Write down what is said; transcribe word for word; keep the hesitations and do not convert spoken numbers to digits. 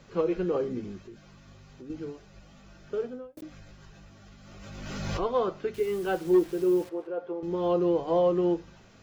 تاریخ نایی می‌نویسید. دیدین شما؟ تاریخ نایی. آقا تو که اینقدر حوصله و قدرت و مال و حال و